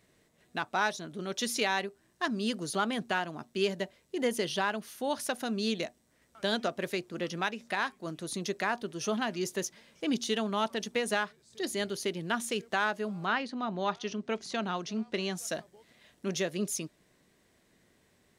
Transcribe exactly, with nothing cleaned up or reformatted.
Na página do noticiário, amigos lamentaram a perda e desejaram força à família. Tanto a Prefeitura de Maricá quanto o Sindicato dos Jornalistas emitiram nota de pesar, dizendo ser inaceitável mais uma morte de um profissional de imprensa. No dia vinte e cinco